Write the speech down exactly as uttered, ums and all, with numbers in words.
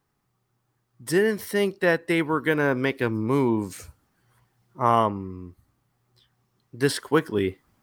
didn't think that they were going to make a move um, this quickly.